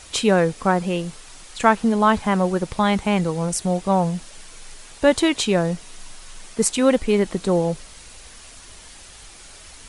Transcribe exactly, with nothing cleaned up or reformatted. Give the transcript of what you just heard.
"Chio!" cried he, striking a light hammer with a pliant handle on a small gong. "Bertuccio!" The steward appeared at the door.